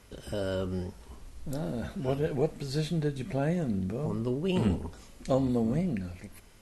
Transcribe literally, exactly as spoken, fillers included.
Um, ah, what what position did you play in, Bob? On the wing. On the wing.